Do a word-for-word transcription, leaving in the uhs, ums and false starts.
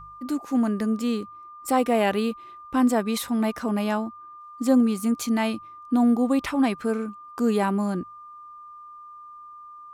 दुखु मोनदों दि जायगायारि पान्जाबी संनाय खावनायाव जों मिजिं थिनाय नंगुबै थावनायफोर गैयामोन।